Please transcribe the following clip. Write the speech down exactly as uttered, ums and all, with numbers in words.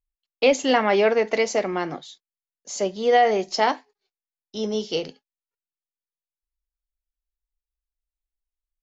Es la mayor de tres hermanos, seguida de Chad y Nigel.